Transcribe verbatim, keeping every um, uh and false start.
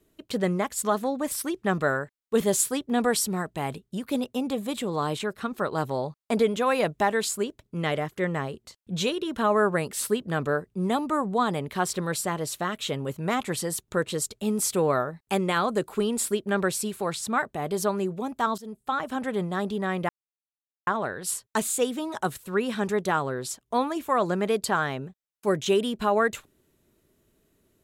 to the next level with Sleep Number. With a Sleep Number smart bed, you can individualize your comfort level and enjoy a better sleep night after night. J D Power ranks Sleep Number number one in customer satisfaction with mattresses purchased in-store. And now the Queen Sleep Number C four smart bed is only one thousand five hundred ninety-nine dollars, a saving of three hundred dollars, only for a limited time. For J D Power